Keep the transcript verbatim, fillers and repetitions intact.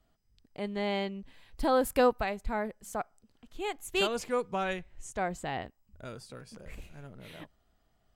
And then Telescope by Star... Star I can't speak. Telescope by... Starset. Oh, Starset. I don't know that.